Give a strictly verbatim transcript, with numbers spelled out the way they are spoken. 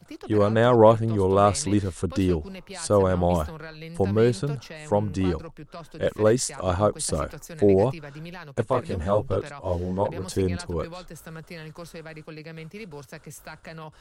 You are now writing your last letter for Deal. So am I. For Merton, from Deal. At least, I hope so. For, if I can help it, I will not return to it.